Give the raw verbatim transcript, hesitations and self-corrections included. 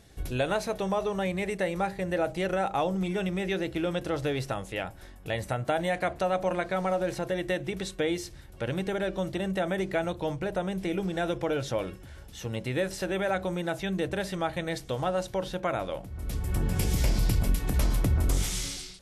La NASA ha tomado una inédita imagen de la Tierra a un millón y medio de kilómetros de distancia. La instantánea captada por la cámara del satélite Deep Space permite ver el continente americano completamente iluminado por el Sol. Su nitidez se debe a la combinación de tres imágenes tomadas por separado.